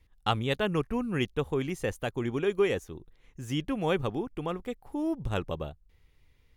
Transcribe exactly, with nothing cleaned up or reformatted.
আমি এটা নতুন নৃত্য শৈলী চেষ্টা কৰিবলৈ গৈ আছোঁ যিটো মই ভাবো তোমালোকে খুব ভাল পাবা।